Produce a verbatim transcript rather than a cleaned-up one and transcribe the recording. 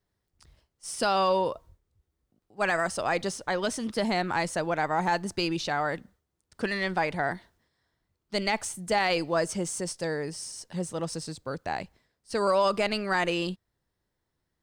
So whatever. So I just, I listened to him. I said, whatever. I had this baby shower. Couldn't invite her. The next day was his sister's, his little sister's birthday. So we're all getting ready.